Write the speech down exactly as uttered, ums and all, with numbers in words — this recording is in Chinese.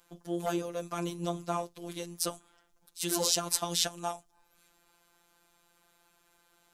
不会有人把你弄到多严重，就是小吵小闹。